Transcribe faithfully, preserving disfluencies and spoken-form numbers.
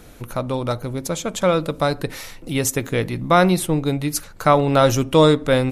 cadou, dacă vreți așa, cealaltă parte este credit. Banii sunt gândiți ca un ajutor pentru